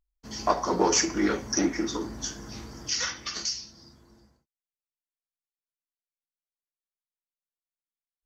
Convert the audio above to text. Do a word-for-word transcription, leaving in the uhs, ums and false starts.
आपका बहुत शुक्रिया, थैंक यू सो मच।